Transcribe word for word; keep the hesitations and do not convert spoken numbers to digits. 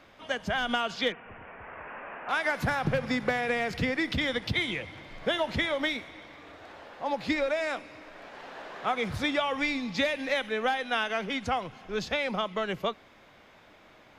That timeout shit. I ain't got time to play with these badass kids. These kids will kill you. They gonna kill me. I'm gonna kill them. I can see y'all reading Jed and Ebony right now. I can hear you talking. It's a shame how Bernie fuck.